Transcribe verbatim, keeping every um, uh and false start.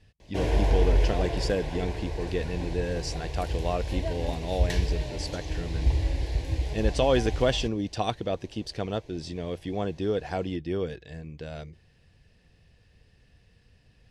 you know, people that are trying, like you said, young people are getting into this, and I talk to a lot of people on all ends of the spectrum, and and it's always the question we talk about that keeps coming up is, you know, if you want to do it, how do you do it? And um,